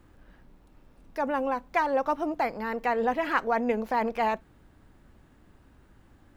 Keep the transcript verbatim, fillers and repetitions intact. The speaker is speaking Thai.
กำลังรักกันแล้วก็เพิ่งแต่งงานกันแล้วถ้าหากวันหนึ่งแฟนแก